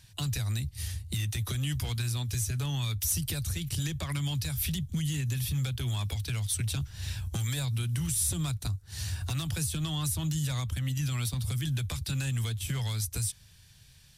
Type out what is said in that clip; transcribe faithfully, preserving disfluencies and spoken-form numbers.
interné. Il était connu pour des antécédents euh, psychiatriques. Les parlementaires Philippe Mouillet et Delphine Batteau ont apporté leur soutien au maire de Douce ce matin. Un impressionnant incendie hier après-midi dans le centre-ville de Parthenay. Une voiture euh, stationnée